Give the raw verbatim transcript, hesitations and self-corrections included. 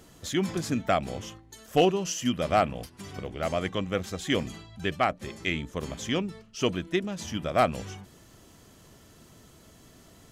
Presentamos Foro Ciudadano, programa de conversación, debate e información sobre temas ciudadanos.